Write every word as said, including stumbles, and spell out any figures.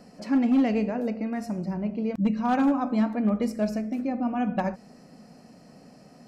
अच्छा नहीं लगेगा, लेकिन मैं समझाने के लिए दिखा रहा हूँ। आप यहाँ पे नोटिस कर सकते हैं कि अब हमारा बैक